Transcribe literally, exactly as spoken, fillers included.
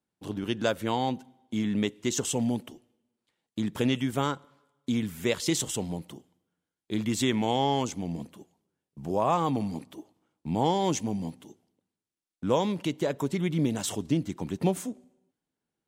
durée de la viande, il mettait sur son manteau. Il prenait du vin, il versait sur son manteau. Il disait « Mange mon manteau, bois mon manteau, mange mon manteau ». L'homme qui était à côté lui dit « Mais Nasruddin, t'es complètement fou.